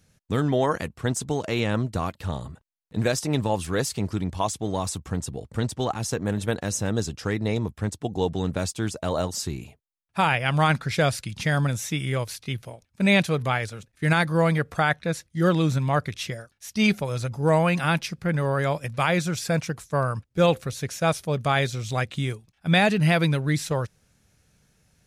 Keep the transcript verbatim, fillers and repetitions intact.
Learn more at principal a m dot com. Investing involves risk, including possible loss of principal. Principal Asset Management S M is a trade name of Principal Global Investors, L L C. Hi, I'm Ron Kraszewski, Chairman and C E O of Stifel. Financial advisors, if you're not growing your practice, you're losing market share. Stifel is a growing, entrepreneurial, advisor-centric firm built for successful advisors like you. Imagine having the resource